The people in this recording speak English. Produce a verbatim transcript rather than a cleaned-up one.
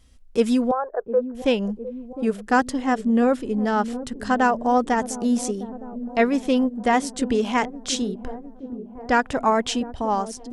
If you want a big thing, you've got to have nerve enough to cut out all that's easy. Everything that's to be had cheap. Doctor Archie paused.